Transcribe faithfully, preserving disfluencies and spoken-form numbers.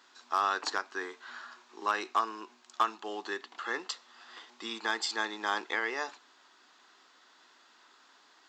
Uh, it's got the light un unbolded print, the nineteen ninety-nine area.